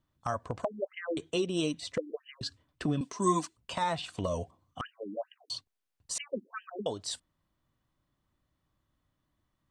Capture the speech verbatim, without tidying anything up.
Our proprietary eighty-eight strategies to improve cash flow on your whales. See the notes.